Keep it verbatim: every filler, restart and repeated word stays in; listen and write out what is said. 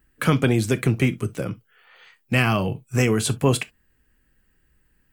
companies that compete with them. Now, they were supposed to